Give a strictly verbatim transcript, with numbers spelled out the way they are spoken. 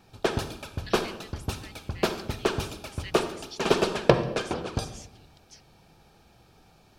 Nach Ende des Zweiten Weltkriegs setzte sich die Hypnose fort.